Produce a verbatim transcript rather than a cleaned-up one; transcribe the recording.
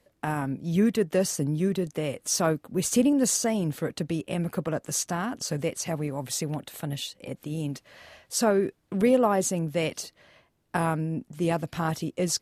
um, you did this and you did that. So we're setting the scene for it to be amicable at the start. So that's how we obviously want to finish at the end. So realising that um, the other party is